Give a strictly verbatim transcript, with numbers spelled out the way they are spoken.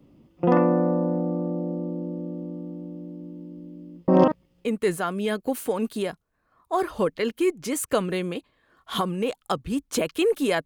انتظامیہ کو فون کیا اور ہوٹل کے جس کمرے میں ہم نے ابھی چیک ان کیا